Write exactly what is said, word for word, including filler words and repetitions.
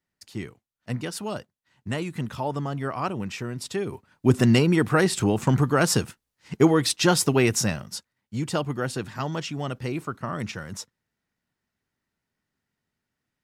Q. And guess what? Now you can call them on your auto insurance too with the Name Your Price tool from Progressive. It works just the way it sounds. You tell Progressive how much you want to pay for car insurance.